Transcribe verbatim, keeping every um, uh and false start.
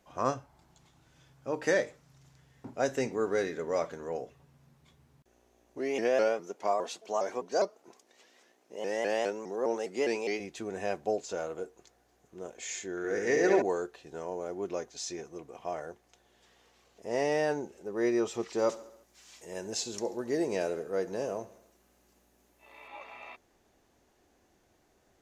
Huh? Okay. I think we're ready to rock and roll. We have the power supply hooked up, and we're only getting eighty-two and a half volts out of it. I'm not sure. It'll work, you know. I would like to see it a little bit higher. And the radio's hooked up, and this is what we're getting out of it right now.